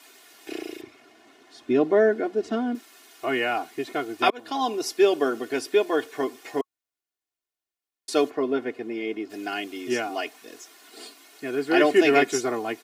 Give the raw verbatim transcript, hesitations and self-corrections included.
Spielberg of the time? Oh, yeah. Hitchcock was I would call him the Spielberg because Spielberg's pro, pro, so prolific in the eighties and nineties yeah. like this. Yeah, there's very few directors that are like